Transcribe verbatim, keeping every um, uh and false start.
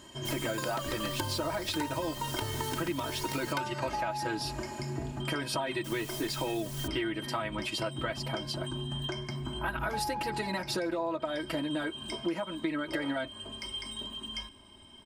There goes that finished. So actually the whole, pretty much the Blokology podcast has coincided with this whole period of time when she's had breast cancer. And I was thinking of doing an episode all about kind of, now, we haven't been going around